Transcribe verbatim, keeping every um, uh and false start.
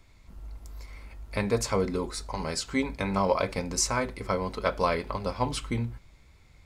And that's how it looks on my screen. And now I can decide if I want to apply it on the home screen